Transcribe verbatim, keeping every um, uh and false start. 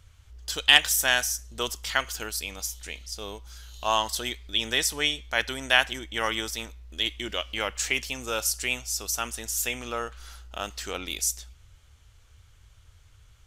to access those characters in the string. So uh, so you, in this way, by doing that, you you are using the, you you are treating the string so something similar uh, to a list.